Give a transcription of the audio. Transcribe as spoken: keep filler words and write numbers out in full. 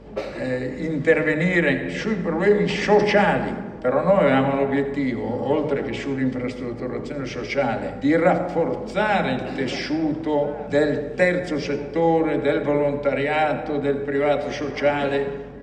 eh, intervenire sui problemi sociali. Però noi avevamo l'obiettivo, oltre che sull'infrastrutturazione sociale, di rafforzare il tessuto del terzo settore, del volontariato, del privato sociale,